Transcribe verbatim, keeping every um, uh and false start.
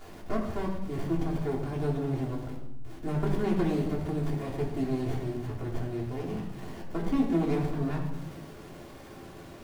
Obchod je súčasťou každodenného života. No a prečo niektorí obchody sú efektívnejší, prečo niektorí? Prečo niektorí ľudia sú na